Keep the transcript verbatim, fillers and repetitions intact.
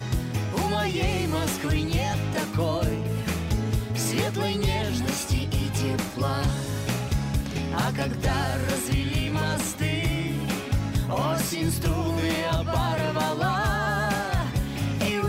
У моей Москвы нет такой светлой нежности и тепла. А когда развели мосты, осень струны оборвала.